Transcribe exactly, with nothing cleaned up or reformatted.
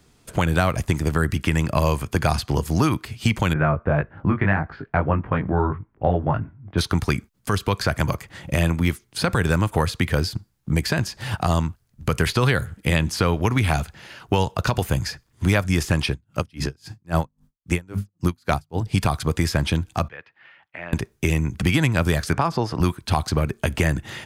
pointed out, I think at the very beginning of the Gospel of Luke, he pointed out that Luke and Acts at one point were all one, just complete. First book, second book. And we've separated them, of course, because it makes sense. Um, but they're still here. And so what do we have? Well, a couple things. We have the ascension of Jesus. Now, the end of Luke's gospel, he talks about the ascension a bit. And in the beginning of the Acts of the Apostles, Luke talks about it again.